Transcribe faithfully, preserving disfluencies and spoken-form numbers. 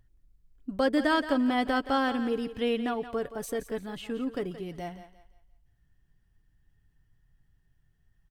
बधदा कम्मै दा भार मेरी प्रेरणा उप्पर असर करना शुरू करी गेदा ऐ।